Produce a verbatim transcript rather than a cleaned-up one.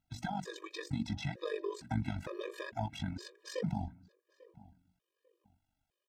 Starters, we just need to check labels and go for low-fat options. Simple.